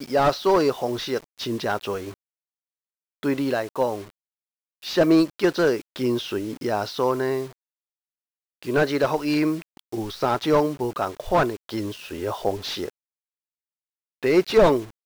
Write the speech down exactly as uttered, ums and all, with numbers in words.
耶稣的方式真正多。对你来讲，什么叫做跟随耶稣呢？今仔日的福音有三种不同款的跟随的方式。第一种